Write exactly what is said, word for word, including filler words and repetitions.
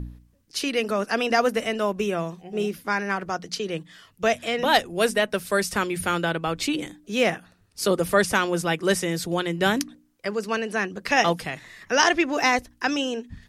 cheating goes, I mean, that was the end-all, be-all, mm-hmm. me finding out about the cheating. But in, But was that the first time you found out about cheating? Yeah. So the first time was like, listen, it's one and done? It was one and done because okay. a lot of people ask, I mean,